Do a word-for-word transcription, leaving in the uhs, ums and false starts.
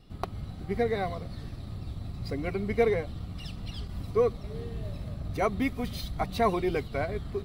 बिखर गया, हमारा संगठन बिखर गया। तो जब भी कुछ अच्छा होने लगता है तो